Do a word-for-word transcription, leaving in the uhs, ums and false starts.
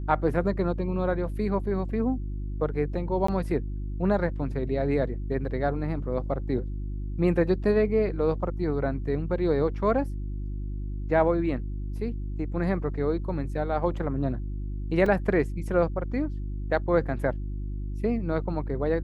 a pesar de que no tengo un horario fijo, fijo, fijo, porque tengo, vamos a decir, una responsabilidad diaria de entregar un ejemplo, dos partidos. Mientras yo entregue los dos partidos durante un periodo de ocho horas, ya voy bien, ¿sí? Tipo un ejemplo, que hoy comencé a las ocho de la mañana y ya a las tres hice los dos partidos, ya puedo descansar, ¿sí? No es como que vaya